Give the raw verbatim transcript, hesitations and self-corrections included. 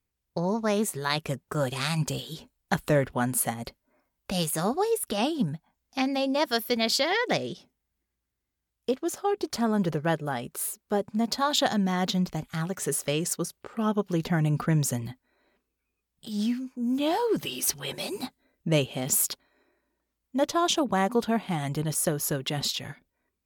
"Always like a good Andy," a third one said. "There's always game, and they never finish early." It was hard to tell under the red lights, but Natasha imagined that Alex's face was probably turning crimson. "You know these women?" they hissed. Natasha waggled her hand in a so-so gesture.